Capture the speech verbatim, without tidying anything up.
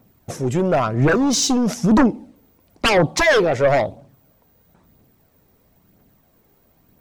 府君呢人心浮动，到这个时候，